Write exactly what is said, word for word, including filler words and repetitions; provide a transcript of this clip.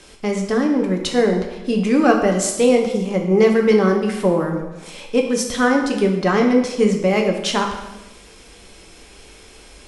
As Diamond returned, he drew up at a stand he had never been on before. It was time to give Diamond his bag of chop